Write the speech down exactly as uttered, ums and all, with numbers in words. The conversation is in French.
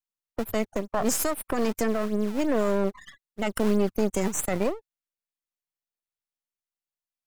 en fait. Mais sauf qu'on était dans une ville, euh, la communauté était installée.